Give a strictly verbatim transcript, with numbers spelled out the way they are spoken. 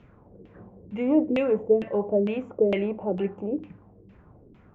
Do you deal with them openly, squarely, publicly?